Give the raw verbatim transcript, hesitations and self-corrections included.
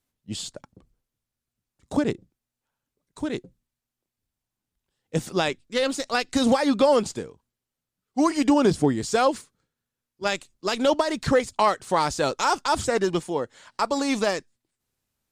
you stop. Quit it. Quit it. If like, you know what I'm saying? Like, cause why are you going still? Who are you doing this for? Yourself? Like, like nobody creates art for ourselves. I've I've said this before. I believe that